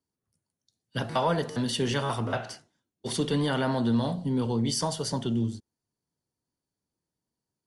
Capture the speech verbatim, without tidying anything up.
La parole est à Monsieur Gérard Bapt, pour soutenir l'amendement numéro huit cent soixante-douze.